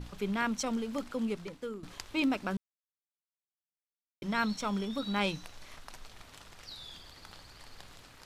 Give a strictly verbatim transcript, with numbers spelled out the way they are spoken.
ở Việt Nam trong lĩnh vực công nghiệp điện tử, vi mạch bán Việt Nam trong lĩnh vực này.